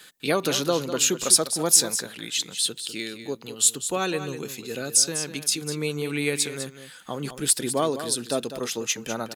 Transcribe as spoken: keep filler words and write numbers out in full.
Я вот ожидал небольшую просадку в оценках лично. Все-таки год не выступали, новая федерация объективно менее влиятельная, а у них плюс три балла к результату прошлого чемпионата.